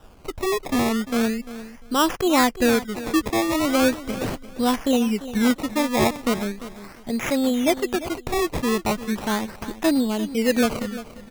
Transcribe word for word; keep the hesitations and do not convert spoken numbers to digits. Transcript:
Mossy Orchard is two ten-minute road trips, rustling his beautiful red rivers, and singing little bits of poetry about himself to anyone who would listen.